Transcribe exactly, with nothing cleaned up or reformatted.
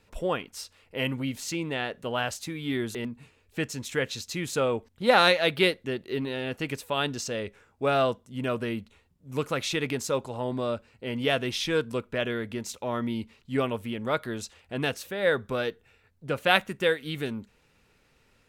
points. And we've seen that the last two years in fits and stretches too. So yeah, I, I get that. And, and I think it's fine to say, well, you know, they look like shit against Oklahoma, and yeah, they should look better against Army, U N L V, and Rutgers, and that's fair, but the fact that they're even